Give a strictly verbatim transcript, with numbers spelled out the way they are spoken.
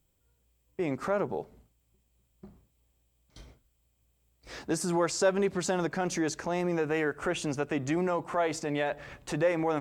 Be incredible. This is where seventy percent of the country is claiming that they are Christians, that they do know Christ, and yet today more than